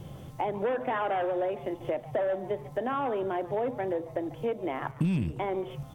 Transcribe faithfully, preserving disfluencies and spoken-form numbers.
and work out our relationship. So in this finale, my boyfriend has been kidnapped, mm. and